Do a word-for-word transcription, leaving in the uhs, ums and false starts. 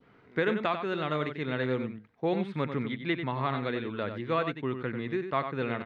பெரும் தாக்குதல் நடவடிக்கைகள் நடைபெறும் ஹோம்ஸ் மற்றும் இட்லிப் மாகாணங்களில் உள்ள ஜிகாதி குழுக்கள் மீது தாக்குதல் நடத்த